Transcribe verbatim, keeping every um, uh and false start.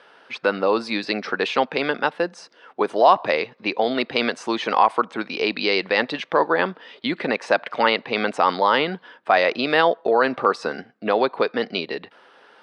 than those using traditional payment methods. With LawPay, the only payment solution offered through the A B A Advantage program, you can accept client payments online, via email, or in person. No equipment needed.